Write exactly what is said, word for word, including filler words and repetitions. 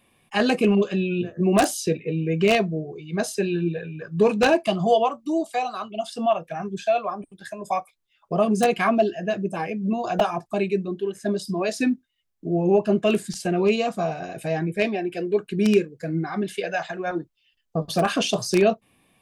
قال لك الممثل اللي جابه يمثل الدور ده كان هو برضه فعلا عنده نفس المرض، كان عنده شلل وعنده تخلف عقلي، ورغم ذلك عمل الاداء بتاع ابنه اداء عبقري جدا طول الخمس مواسم، وهو كان طالب في الثانويه، ف... فيعني فاهم يعني كان دور كبير وكان عامل فيه اداء حلو قوي. فبصراحه الشخصيات